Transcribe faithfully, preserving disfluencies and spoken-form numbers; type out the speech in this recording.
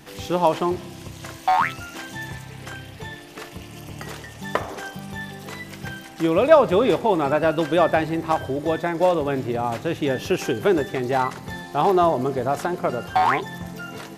十毫升。有了料酒以后呢，大家都不要担心它糊锅粘锅的问题啊，这也是水分的添加。然后呢，我们给它三克的糖，